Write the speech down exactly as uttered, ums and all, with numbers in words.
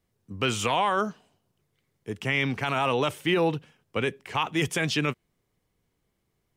bizarre. It came kind of out of left field, but it caught the attention of